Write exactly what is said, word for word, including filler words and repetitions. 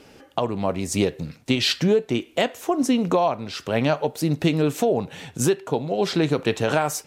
automatisierten. Die stört die App von sin Gordensprenger, ob sin Pingelfon, sit komoschlich ob der Terrasse,